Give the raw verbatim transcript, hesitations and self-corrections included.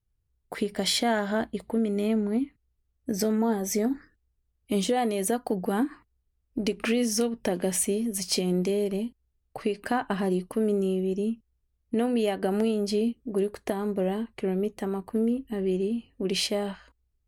kuhika shaaha ikumi n'emwe z'omwazyo enjura neeza kugwa degrees z'obutagasi zikyendeere kuhika ahari ikumi n'ibiri n'omuyaga mwingi gurikutambura kilomita makumi abiri buri shaaha.